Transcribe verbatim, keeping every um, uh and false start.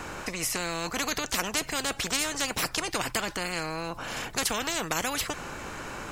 있어요. 그리고 또 당대표나 비대위원장이 바뀌면 또 왔다 갔다 해요. 그러니까 저는 말하고 싶은